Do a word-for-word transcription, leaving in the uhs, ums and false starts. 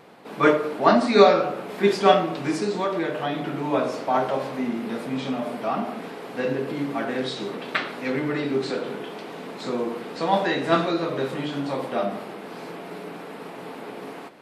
But once you are fixed on this is what we are trying to do as part of the definition of done, then the team adheres to it. Everybody looks at it. So some of the examples of definitions of done.